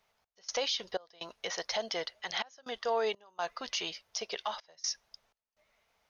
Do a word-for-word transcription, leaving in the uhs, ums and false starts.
The station building is attended and has a Midori no Madoguchi ticket office.